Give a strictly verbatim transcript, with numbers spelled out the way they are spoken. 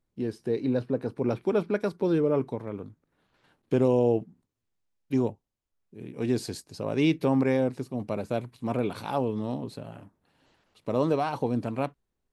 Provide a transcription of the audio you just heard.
Y este, y las placas, por las puras placas puedo llevar al corralón. Pero digo, eh, oye, es este sabadito, hombre, ahorita es como para estar pues, más relajados, ¿no? O sea, pues, ¿para dónde va, joven, tan rápido?